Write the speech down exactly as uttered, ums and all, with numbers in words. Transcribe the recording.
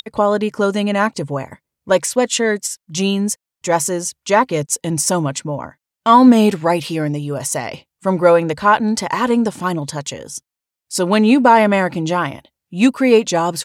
high-quality clothing and activewear, like sweatshirts, jeans, dresses, jackets, and so much more. All made right here in the U S A, from growing the cotton to adding the final touches. So when you buy American Giant, you create jobs